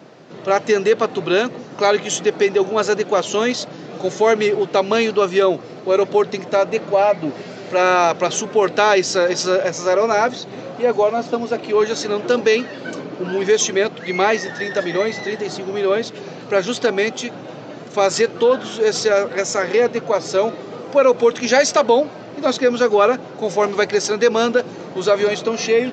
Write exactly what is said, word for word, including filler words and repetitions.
para atender Pato Branco. Claro que isso depende de algumas adequações, conforme o tamanho do avião, o aeroporto tem que estar adequado para suportar essa, essa, essas aeronaves. E agora nós estamos aqui hoje assinando também um investimento de mais de trinta milhões, trinta e cinco milhões, para justamente fazer toda essa readequação para o aeroporto que já está bom, e nós queremos agora, conforme vai crescendo a demanda, os aviões estão cheios.